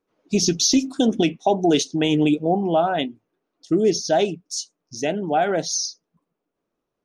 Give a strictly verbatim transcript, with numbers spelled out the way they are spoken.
He subsequently published mainly online through his site, Zen Virus.